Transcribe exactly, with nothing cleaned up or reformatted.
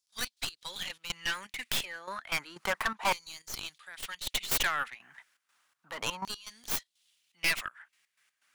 White people have been known to kill and eat their companions in preference to starving, but Indians, never.